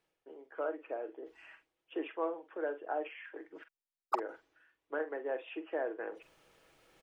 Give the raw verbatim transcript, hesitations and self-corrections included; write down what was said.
این کار کرده. چشمام پر از اشک شد. من مگر چی کردم؟